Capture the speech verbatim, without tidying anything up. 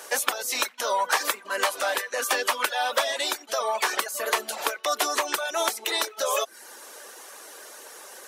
Despacito, firma las paredes de tu laberinto y hacer de tu cuerpo todo un manuscrito.